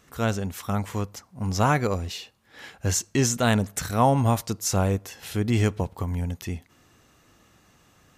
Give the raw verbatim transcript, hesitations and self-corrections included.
Kreise in Frankfurt und sage euch, es ist eine traumhafte Zeit für die Hip-Hop-Community.